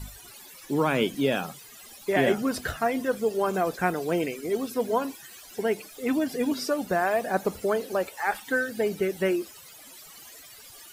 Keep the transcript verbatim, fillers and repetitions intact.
Right, yeah. yeah. Yeah, it was kind of the one that was kind of waning. It was the one, like, it was it was so bad at the point, like, after they did, they,